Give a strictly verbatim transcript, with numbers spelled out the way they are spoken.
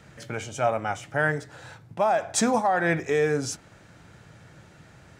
Expedition Shuttle and Master Pairings. But Two Hearted is